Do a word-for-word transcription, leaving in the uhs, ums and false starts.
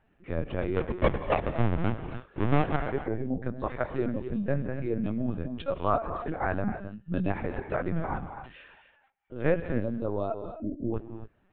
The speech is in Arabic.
كجاية بالضبط، وما أعرفه ممكن تصحح لي أنه فنلندا هي النموذج الرائد في العالم من ناحية التعليم العام. غير فنلندا و... و...